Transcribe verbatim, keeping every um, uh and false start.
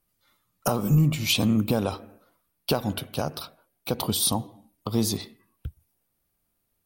Avenue du Chêne Gala, quarante-quatre, quatre cents Rezé